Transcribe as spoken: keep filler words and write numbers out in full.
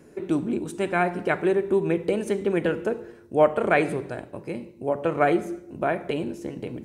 Tube ली, उसने कहा कि कैपिलरी ट्यूब में टेन सेंटीमीटर तक वाटर राइज होता है। Okay, water rise by ten centimetre.